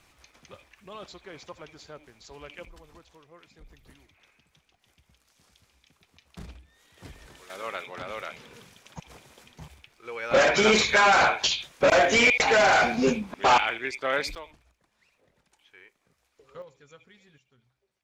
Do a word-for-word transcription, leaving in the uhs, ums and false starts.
No, no, it's okay. Stuff like this happens. So like everyone waits for her, same thing to you. Voladoras, voladoras. Le voy a dar. ¡Batisca! ¡Batisca! ¿Has visto esto? Sí. ¿Que запризили, что ли?